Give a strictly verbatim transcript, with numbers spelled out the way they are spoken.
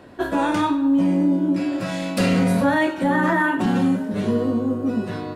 from you. It's like I